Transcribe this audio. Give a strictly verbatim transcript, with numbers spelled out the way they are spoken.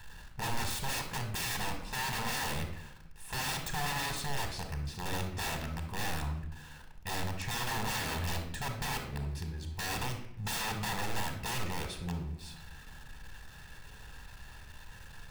Then the smoke and battle cleared away. Four victorious Mexicans lay dead on the ground, and Chano Rio had two bullet wounds in his body, though they were not dangerous wounds.